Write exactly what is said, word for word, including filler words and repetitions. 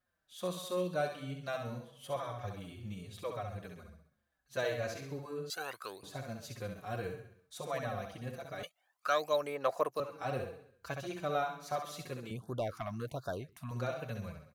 सस्सगागि नानु सहाभागि नि स्लगान होदोंमोन, जाय गासैखौबो सोहोरखौ साखोन-सिखोन आरो समायना लाखिनो थाखाय गाव गावनि नखरफोर आरो खाथि-खाला साब-सिखोननि हुदा खालामनो थाखाय थुलुंगा होदोंमोन।